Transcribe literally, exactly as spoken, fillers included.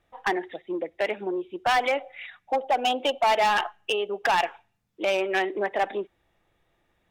a nuestros inspectores municipales, justamente para educar. Eh, nuestra principal